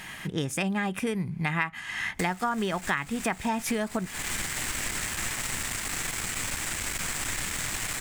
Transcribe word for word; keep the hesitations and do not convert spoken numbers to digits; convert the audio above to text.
เอดส์ได้ง่ายขึ้นนะคะแล้วก็มีโอกาสที่จะแพร่เชื้อคน